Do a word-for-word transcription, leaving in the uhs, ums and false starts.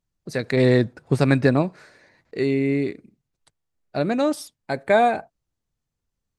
O sea que justamente no. Eh, Al menos acá.